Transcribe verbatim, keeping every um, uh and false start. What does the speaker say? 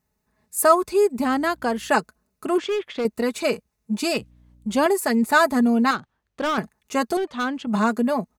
સૌથી ધ્યાનાકર્ષક કૃષિક્ષેત્ર છે, જે જળ સંસાધનોના ત્રણ ચતુર્થાંશ ભાગનો